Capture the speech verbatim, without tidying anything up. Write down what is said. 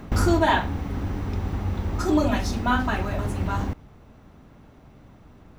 คือแบบคือมึงอะคิดมากไปเว้ยเอาจริงป่ะ